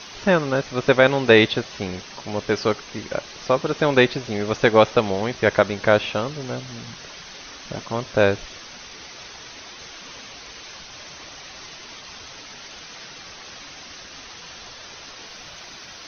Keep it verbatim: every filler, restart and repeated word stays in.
Sendo, né? Se você vai num date assim, com uma pessoa que só pra ser um datezinho e você gosta muito e acaba encaixando, né? Acontece.